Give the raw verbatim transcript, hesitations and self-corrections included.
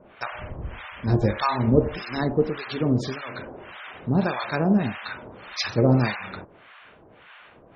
なぜパンを持っていないことで議論するのか、まだわからないのか、悟らないのか。